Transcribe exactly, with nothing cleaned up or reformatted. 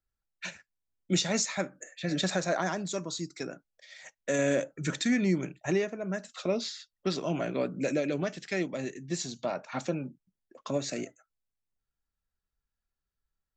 مش عايز حب... مش عايز مش عايز حب... عندي سؤال بسيط كده. آه... فيكتوريا نيومان هل هي فعلا ماتت خلاص؟ بس اوه ماي جاد، لو لو ماتت كده يبقى ذيس از باد، عارفين قرار سيء.